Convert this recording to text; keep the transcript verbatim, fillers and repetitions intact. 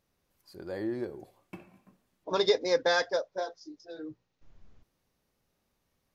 So there you go. I'm going to get me a backup Pepsi, too.